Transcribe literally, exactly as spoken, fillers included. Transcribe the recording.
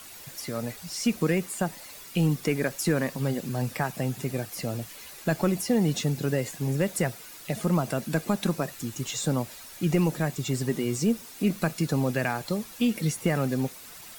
Sicurezza e integrazione, o meglio mancata integrazione. La coalizione di centrodestra in Svezia è formata da quattro partiti. Ci sono i democratici svedesi, il partito moderato, i cristiano-democratici